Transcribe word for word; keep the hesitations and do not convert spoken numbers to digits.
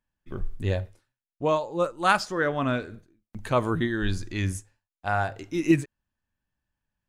Yeah. Well, last story I want to cover here is is uh, it's